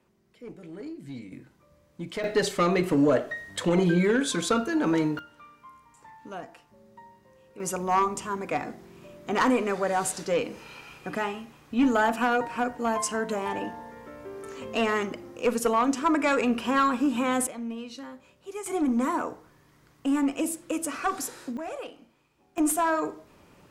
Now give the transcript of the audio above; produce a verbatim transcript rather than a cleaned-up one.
Can't believe you. You kept this from me for what, twenty years or something? I mean... Look, it was a long time ago, and I didn't know what else to do, okay? You love Hope, Hope loves her daddy. And it was a long time ago, and Cal, he has amnesia. He doesn't even know. And it's, it's Hope's wedding. And so,